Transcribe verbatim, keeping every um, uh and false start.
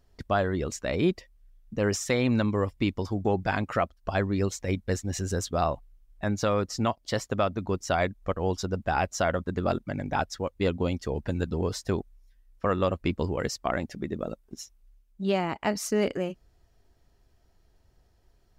by real estate, there is same number of people who go bankrupt by real estate businesses as well. And so it's not just about the good side, but also the bad side of the development. And that's what we are going to open the doors to for a lot of people who are aspiring to be developers. Yeah, absolutely.